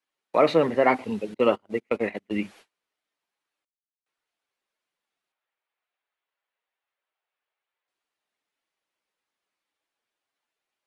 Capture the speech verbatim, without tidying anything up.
وأصلا بتلعب في إنجلترا، خليك فاكر الحتة دي.